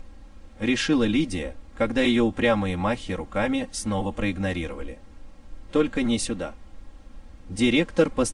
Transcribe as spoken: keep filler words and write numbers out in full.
решила Лидия, когда ее упрямые махи руками снова проигнорировали. Только не сюда. Директор постоянно